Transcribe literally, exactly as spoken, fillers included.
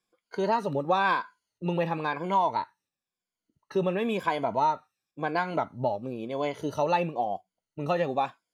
คือถ้าสมมติว่ามึงไปทำงานข้างนอกอ่ะคือมันไม่มีใครแบบว่ามานั่งแบบบอกมึงอย่างนี้เนี่ยเว้ยคือเขาไล่มึงออกมึงเข้าใจกูปะ